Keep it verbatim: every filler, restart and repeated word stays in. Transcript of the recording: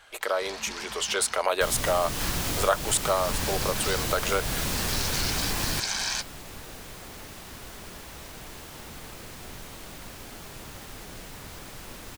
krajín, či už je to z Česka, Maďarska, z Rakúska spolupracujeme, takže